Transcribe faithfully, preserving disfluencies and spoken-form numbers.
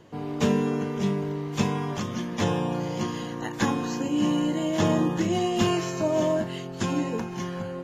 I'm pleading before you.